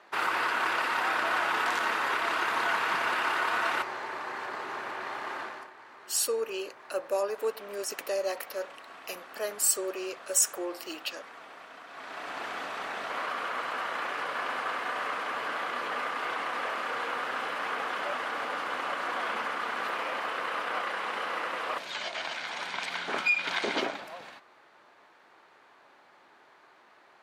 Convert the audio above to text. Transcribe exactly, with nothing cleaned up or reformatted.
Suri, a Bollywood music director, and Prem Suri, a school teacher.